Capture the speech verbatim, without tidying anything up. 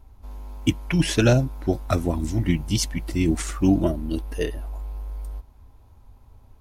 Et tout cela pour avoir voulu disputer au flot un notaire.